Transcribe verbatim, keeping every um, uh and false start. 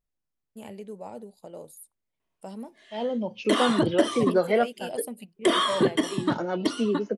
يقلدوا بعض وخلاص. فاهمة؟ فعلا، وخصوصا دلوقتي انت الظاهرة رأيك بتاعت. ايه اصلا في الجيل اللي طالع ده؟ انا بصي لسه